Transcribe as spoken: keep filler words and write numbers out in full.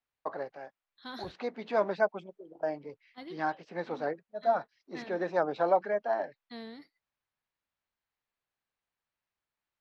शौक रहता है। हाँ, उसके पीछे हमेशा कुछ न कुछ बताएँगे अरे कि यहाँ किसी ने वाह! सुसाइड किया था, इसकी हाँ, वजह से हमेशा लॉक रहता है। हाँ।